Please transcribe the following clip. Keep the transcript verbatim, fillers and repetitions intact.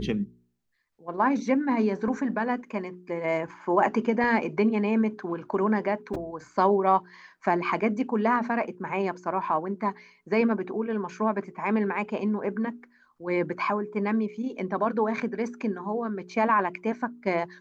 جيم؟ والله الجيم هي ظروف البلد كانت آه، في وقت كده الدنيا نامت والكورونا جت والثورة، فالحاجات دي كلها فرقت معايا بصراحة. وانت زي ما بتقول المشروع بتتعامل معاه كأنه ابنك وبتحاول تنمي فيه، انت برضو واخد ريسك ان هو متشال على كتافك، آه،